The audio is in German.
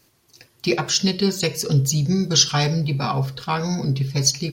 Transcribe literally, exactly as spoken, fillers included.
Die Abschnitte sechs und sieben beschreiben die Beauftragung und die Festlegung